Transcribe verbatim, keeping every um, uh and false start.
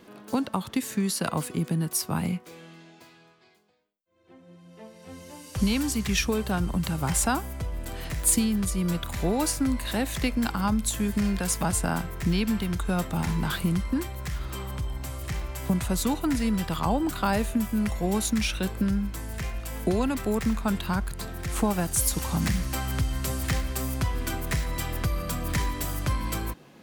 und auch die Füße auf Ebene zwei. Nehmen Sie die Schultern unter Wasser, ziehen Sie mit großen, kräftigen Armzügen das Wasser neben dem Körper nach hinten und versuchen Sie mit raumgreifenden, großen Schritten ohne Bodenkontakt vorwärts zu kommen.